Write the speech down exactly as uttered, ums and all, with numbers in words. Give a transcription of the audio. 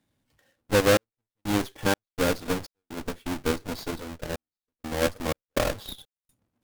The road continues past residences with a few businesses and banks to the north-northwest.